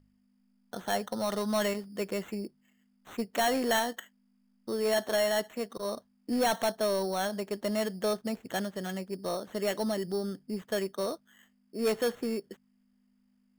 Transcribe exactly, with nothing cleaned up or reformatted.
O sea, hay como rumores de que si, si Cadillac pudiera traer a Checo y a Pato O'Ward, de que tener dos mexicanos en un equipo sería como el boom histórico, y eso sí